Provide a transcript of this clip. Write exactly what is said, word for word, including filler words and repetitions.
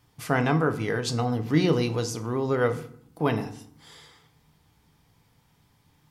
for a number of years and only really was the ruler of Gwynedd.